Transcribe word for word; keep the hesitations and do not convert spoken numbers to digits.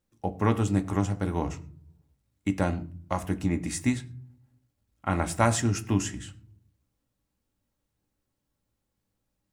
Ο πρώτος νεκρός απεργός ήταν ο αυτοκινητιστής Αναστάσιος Τούσης.